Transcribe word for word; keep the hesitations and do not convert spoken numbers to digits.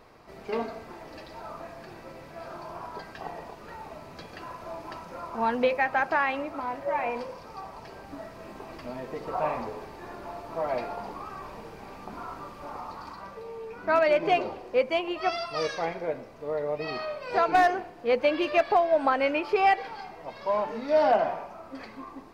Want to make a time with man crying. No, take your time. Cry. Trouble, you think you think he can? No, it's fine, good. Don't worry about it. Trouble, you think he can put woman in the shade? Of course, yeah.